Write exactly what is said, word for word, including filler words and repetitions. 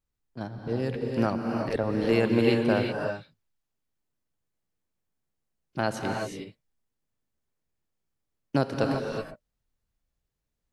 A ver, no, era un líder militar. Ah, sí. No, te toca.